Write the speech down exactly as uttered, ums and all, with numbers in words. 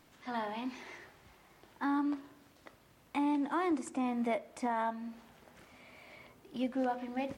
Hello, Anne. Um, and I understand that um, you grew up in Redfern.